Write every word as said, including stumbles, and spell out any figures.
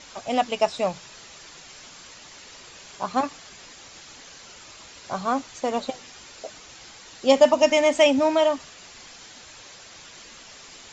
en la aplicación. Ajá, ajá, cero cinco. ¿Y este por qué tiene seis números?